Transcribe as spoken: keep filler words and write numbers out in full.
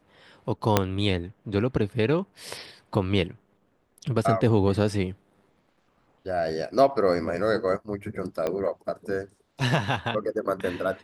o con miel. Yo lo prefiero con miel. Es Ah, bastante ok. jugoso así. Ya, ya. No, pero imagino que coges mucho chontaduro, aparte lo que te mantendrá